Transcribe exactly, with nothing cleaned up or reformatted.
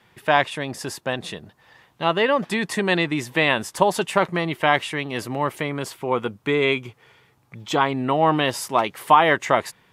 Manufacturing suspension. Now, they don't do too many of these vans. Tulsa Truck Manufacturing is more famous for the big, ginormous, like, fire trucks.